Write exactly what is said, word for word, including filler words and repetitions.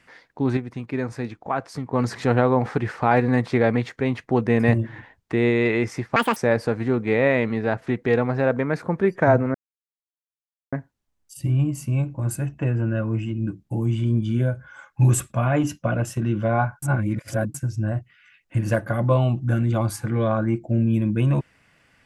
Inclusive tem criança aí de quatro cinco anos que já jogam Free Fire, né? Antigamente pra gente poder, né, Sim, ter esse fácil acesso a videogames, a fliperamas era bem mais complicado, sim, né? sim, sim, com certeza, né? Hoje, hoje em dia, os pais, para se livrar ah, crianças, né? Eles acabam dando já um celular ali com um menino bem novo,